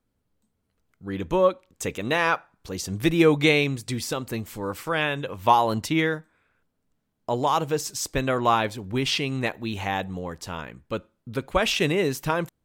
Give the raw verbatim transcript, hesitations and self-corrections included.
Read a book, take a nap, play some video games, do something for a friend, volunteer. A lot of us spend our lives wishing that we had more time. But the question is, time